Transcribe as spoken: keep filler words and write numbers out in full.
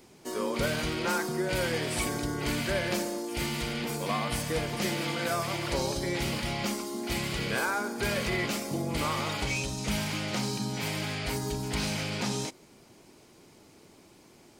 Då denna göjsude laskee hiljakoihin näyteikkunaan.